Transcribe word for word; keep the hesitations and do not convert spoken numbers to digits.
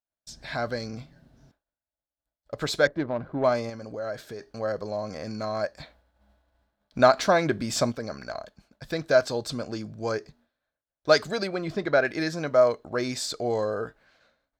having a perspective on who I am and where I fit and where I belong, and not not trying to be something I'm not. I think that's ultimately what, like, really, when you think about it, it isn't about race or